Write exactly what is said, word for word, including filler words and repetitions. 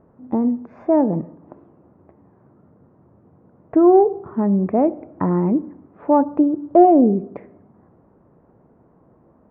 and seven. Two hundred forty-eight.